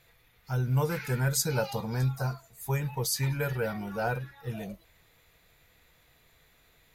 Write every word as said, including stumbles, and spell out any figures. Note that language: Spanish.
Al no detenerse la tormenta, fue imposible reanudar el encuentro.